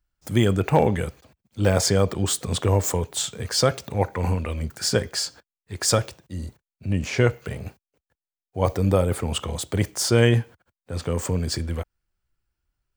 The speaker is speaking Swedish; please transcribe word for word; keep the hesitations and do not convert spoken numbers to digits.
Vedertaget läser jag att osten ska ha fötts exakt arton nittiosex, exakt i Nyköping. Och att den därifrån ska ha spritt sig, den ska ha funnits i diverse